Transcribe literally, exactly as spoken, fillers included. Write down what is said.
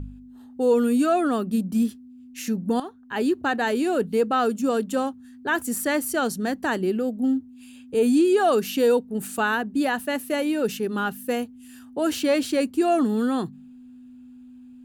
Oòrùn yóò ràn gidi, ṣùgbọ́n àyípadà yóò dé bá ojú ọjọ́ láti Celsius mẹ́tàlélógún. Èyí yóò ṣe okùnfà bí afẹ́fẹ́ yóò ṣe máa fẹ́. Ó ṣeé ṣe kí oòrùn ràn